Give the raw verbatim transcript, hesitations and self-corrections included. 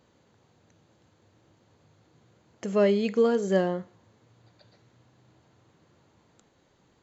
твои глаза